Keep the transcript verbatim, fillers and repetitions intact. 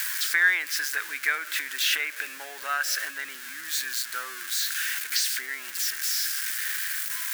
experiences that we go to to shape and mold us, and then he uses those experiences